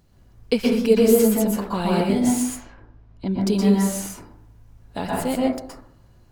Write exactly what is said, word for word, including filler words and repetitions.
If you get a sense of quietness, emptiness, that's it.